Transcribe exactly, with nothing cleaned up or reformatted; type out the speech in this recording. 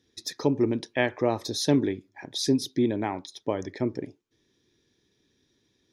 to complement aircraft assembly have since been announced by the company.